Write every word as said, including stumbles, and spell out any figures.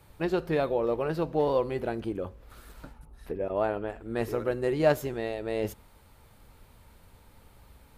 Con eso estoy de acuerdo, con eso puedo dormir tranquilo. Pero bueno, me, me sorprendería si me, me